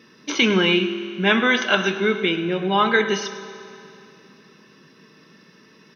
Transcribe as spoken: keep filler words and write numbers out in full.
Increasingly, members of the grouping no longer display